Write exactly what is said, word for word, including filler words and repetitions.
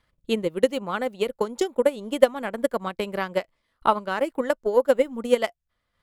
இந்த விடுதி மாணவியர் கொஞ்சம் கூட இங்கிதமா நடந்துக்க மாட்டேங்கிறாங்க. அவங்க அறைக்குள்ள போகவே முடியல.